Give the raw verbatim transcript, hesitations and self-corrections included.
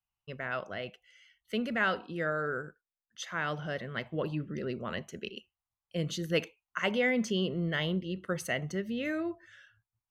about, like, think about your childhood and like what you really wanted to be. And she's like, I guarantee ninety percent of you